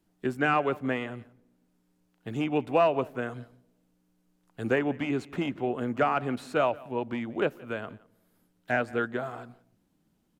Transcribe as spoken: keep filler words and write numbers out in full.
is now with man, and he will dwell with them, and they will be his people, and God himself will be with them as their God.